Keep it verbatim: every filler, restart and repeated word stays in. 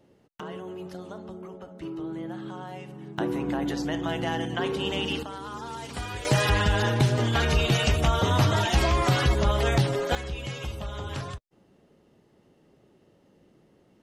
I don't mean to lump a group of people in a hive. I think I just met my dad in nineteen eighty-five. Dad, in nineteen eighty-five.